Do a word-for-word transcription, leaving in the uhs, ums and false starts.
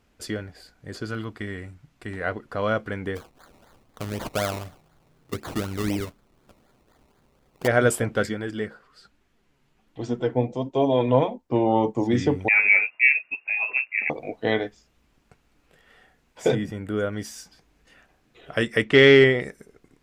Eso es algo que, que acabo de aprender con esta lección de vida. Deja las tentaciones lejos. Pues se te juntó todo, ¿no? Tu, tu vicio sí. por las mujeres. Sí, sin duda. Mis... Hay, hay que